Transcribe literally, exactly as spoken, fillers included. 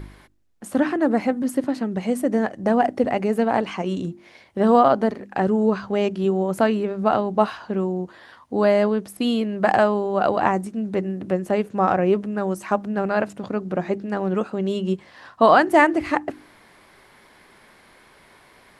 الصراحة أنا بحب الصيف عشان بحس ده ده وقت الأجازة بقى الحقيقي، اللي هو أقدر أروح واجي وصيف بقى وبحر و... و... وبسين بقى و... وقاعدين بن... بنصيف مع قرايبنا وصحابنا ونعرف نخرج براحتنا ونروح ونيجي. هو أنت عندك حق